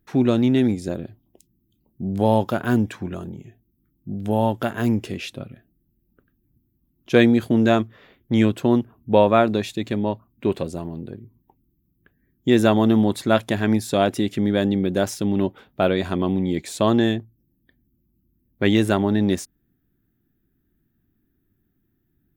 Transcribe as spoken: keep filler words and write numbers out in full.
طولانی نمیگذره، واقعا طولانیه، واقعا کش داره. جایی میخوندم نیوتن باور داشته که ما دو تا زمان داریم. یه زمان مطلق که همین ساعتیه که میبندیم به دستمون و برای هممون یکسانه، و یه زمان نسبی